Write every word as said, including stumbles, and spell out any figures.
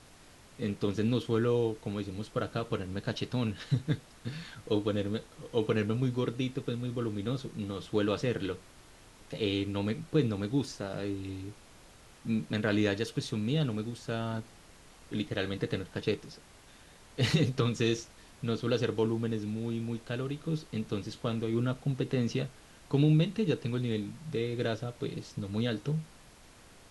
Entonces no suelo, como decimos por acá, ponerme cachetón o ponerme, o ponerme muy gordito, pues muy voluminoso, no suelo hacerlo. Eh, no me, pues no me gusta. Eh, mm, en realidad ya es cuestión mía, no me gusta literalmente tener cachetes. Entonces no suelo hacer volúmenes muy, muy calóricos. Entonces cuando hay una competencia, comúnmente ya tengo el nivel de grasa pues no muy alto.